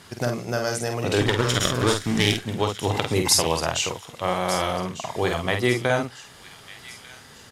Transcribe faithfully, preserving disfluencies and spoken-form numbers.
nem nevezném mondjuk. De ugye voltak népszavazások olyan megyékben,